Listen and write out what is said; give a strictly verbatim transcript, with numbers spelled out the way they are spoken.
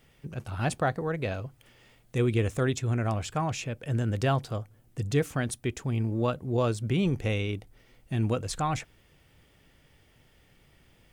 at the highest bracket were to go, they would get a three thousand two hundred dollars scholarship, and then the delta, the difference between what was being paid and what the scholarship.